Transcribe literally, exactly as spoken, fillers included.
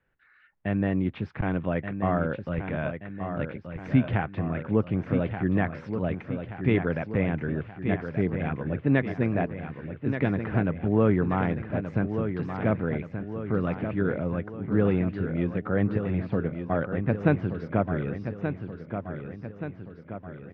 And then you just kind of like are like a like a sea captain, like looking for like your next like favorite band or your next favorite album, like the next thing that is gonna kind of blow your mind, that sense of discovery. For like if you're uh, like really into music or into any sort of art, like that sense of discovery is that sense of discovery is that sense of discovery is.